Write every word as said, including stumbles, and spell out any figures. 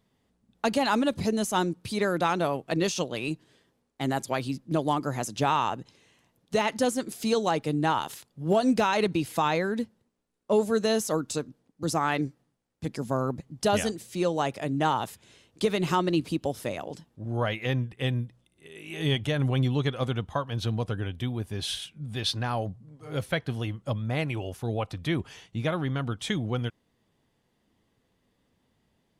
Again, I'm going to pin this on Peter Arredondo initially, and that's why he no longer has a job. That doesn't feel like enough. One guy to be fired over this or to resign, pick your verb, doesn't yeah. feel like enough given how many people failed. Right. And and again, when you look at other departments and what they're going to do with this, this now effectively a manual for what to do, you got to remember, too, when they're